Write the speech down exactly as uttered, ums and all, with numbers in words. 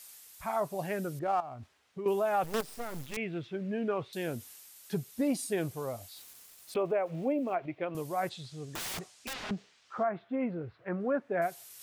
powerful hand of God who allowed His Son, Jesus, who knew no sin, to be sin for us so that we might become the righteousness of God in Christ Jesus. And with that,